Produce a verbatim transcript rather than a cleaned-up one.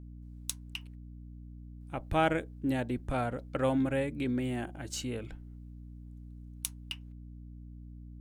Apar nyadipar romre gi mia achiel.